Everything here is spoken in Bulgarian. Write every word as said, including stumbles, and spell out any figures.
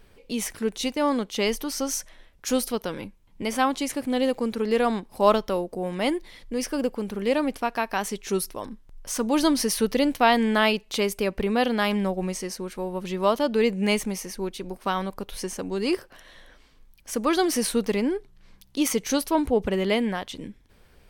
изключително често с чувствата ми. Не само, че исках, нали, да контролирам хората около мен, но исках да контролирам и това как аз се чувствам. Събуждам се сутрин, това е най-честия пример, най-много ми се е случвало в живота, дори днес ми се случи буквално като се събудих. Събуждам се сутрин и се чувствам по определен начин.